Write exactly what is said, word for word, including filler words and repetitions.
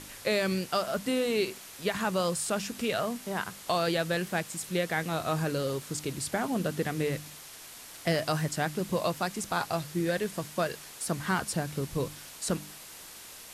Øhm, og, og det, jeg har været så chokeret, ja. Og jeg valgte faktisk flere gange at have lavet forskellige spørgerunder, det der med at, at have tørklæde på, og faktisk bare at høre det fra folk, som har tørklæde på, som